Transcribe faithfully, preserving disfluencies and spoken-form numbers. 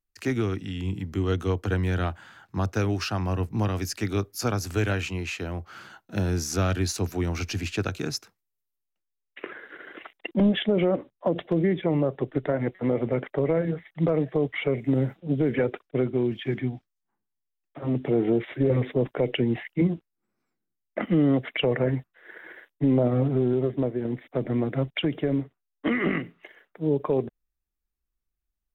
i, i byłego premiera Mateusza Moro- Morawieckiego coraz wyraźniej się e, zarysowują. Rzeczywiście tak jest? Myślę, że odpowiedzią na to pytanie pana redaktora jest bardzo obszerny wywiad, którego udzielił pan prezes Jarosław Kaczyński wczoraj, na, rozmawiając z panem Adamczykiem. To było około